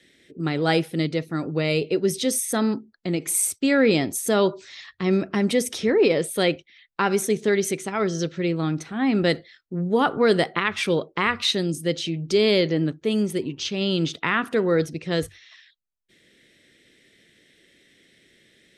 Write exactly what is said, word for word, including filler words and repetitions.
my life in a different way. It was just some, an experience. So I'm, I'm just curious, like, obviously thirty-six hours is a pretty long time, but what were the actual actions that you did and the things that you changed afterwards? Because